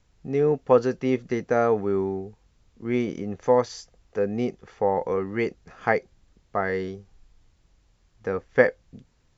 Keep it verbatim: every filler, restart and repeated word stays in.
new positive data will reinforce the need for A rate hike by the Fed